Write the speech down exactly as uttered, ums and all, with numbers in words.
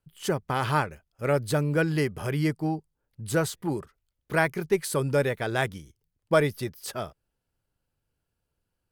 उच्च पाहाड र जङ्गलले भरिएको जसपुर प्राकृतिक सौन्दर्यका लागि परिचित छ।